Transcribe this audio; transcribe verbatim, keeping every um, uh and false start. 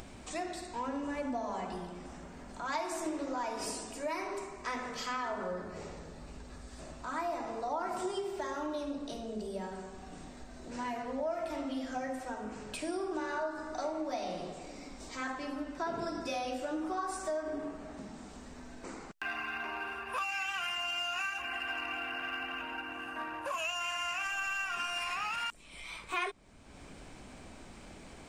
Strips on my body. I symbolize strength and power. I am largely found in India. My roar can be heard from two miles away. Happy Republic Day from Costa.